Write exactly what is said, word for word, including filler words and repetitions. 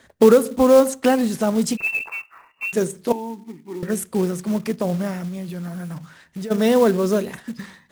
Puros, puros, claro, yo estaba muy chiquita, entonces todo, puras excusas, como que todo me da miedo, yo no, no, no, yo me devuelvo sola.